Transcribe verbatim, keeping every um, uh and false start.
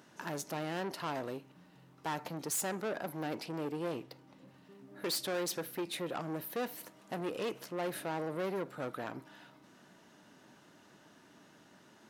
as Diane Tiley back in December of nineteen eighty-eight. Her stories were featured on the fifth and the eighth Life Rattle radio program.